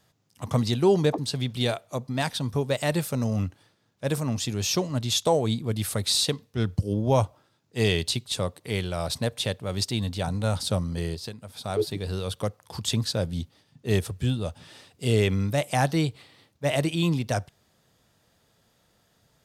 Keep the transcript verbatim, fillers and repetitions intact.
og komme i dialog med dem, så vi bliver opmærksom på, hvad er det for nogle, hvad er det for nogle situationer, de står i, hvor de for eksempel bruger øh, TikTok eller Snapchat, var vist en af de andre, som øh, Center for Cybersikkerhed også godt kunne tænke sig, at vi øh, forbyder. Øh, hvad er det, hvad er det egentlig, der